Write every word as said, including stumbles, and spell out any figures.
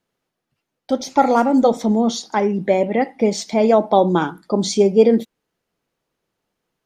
Tots parlaven del famós all i pebre que es feia al Palmar, com si hagueren fet...